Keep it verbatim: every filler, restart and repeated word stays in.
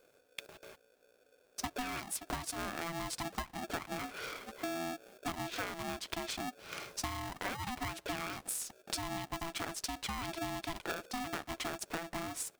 Parents, but are our most important partner um, that we have in education. So I would encourage parents to meet with their child's teacher and communicate often about their child's progress.